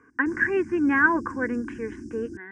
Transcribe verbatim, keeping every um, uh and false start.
I'm crazy now, according to your statement.